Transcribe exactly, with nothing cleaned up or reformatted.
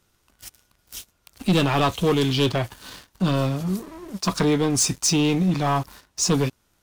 إذا على طول الجذع آه تقريبا ستين إلى سبعين